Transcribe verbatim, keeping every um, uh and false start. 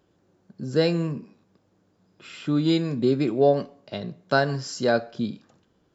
Zeng Shouyin David Wong and Tan Siah Kwee